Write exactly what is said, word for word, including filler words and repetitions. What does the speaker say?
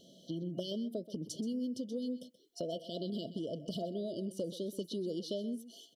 on them for continuing to drink. So like how to not be a downer in social situations